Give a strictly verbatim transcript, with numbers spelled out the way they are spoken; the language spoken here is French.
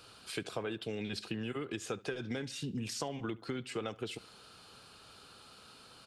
fait travailler ton esprit mieux et ça t'aide, même s'il semble que tu as l'impression